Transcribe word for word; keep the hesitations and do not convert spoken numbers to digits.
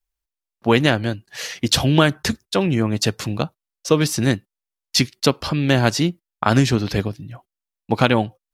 왜냐하면 이 정말 특정 유형의 제품과 서비스는 직접 판매하지 않으셔도 되거든요. 뭐 가령